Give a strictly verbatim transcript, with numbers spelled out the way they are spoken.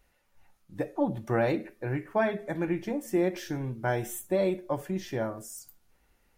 The outbreak required emergency action by state officials.